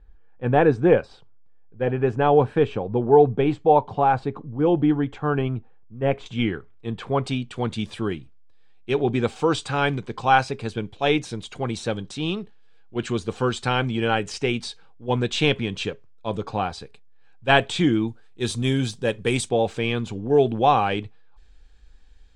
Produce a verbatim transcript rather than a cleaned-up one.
And that is this, that it is now official. The World Baseball Classic will be returning next year in twenty twenty-three. It will be the first time that the Classic has been played since twenty seventeen, which was the first time the United States won the championship of the Classic. That, too, is news that baseball fans worldwide